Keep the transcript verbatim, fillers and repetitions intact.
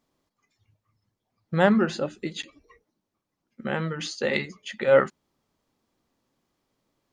Members of each member state together